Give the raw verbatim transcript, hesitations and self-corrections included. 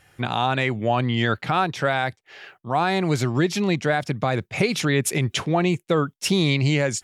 on a one-year contract. Ryan was originally drafted by the Patriots in twenty thirteen. He has